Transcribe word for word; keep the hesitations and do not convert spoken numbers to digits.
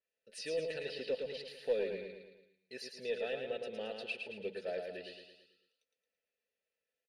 Relation kann ich jedoch nicht folgen, ist mir rein mathematisch unbegreiflich.